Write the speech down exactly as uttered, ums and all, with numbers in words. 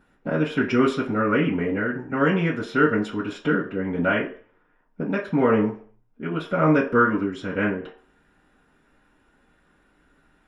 Neither Sir Joseph nor Lady Maynard nor any of the servants were disturbed during the night, but next morning it was found that burglars had entered.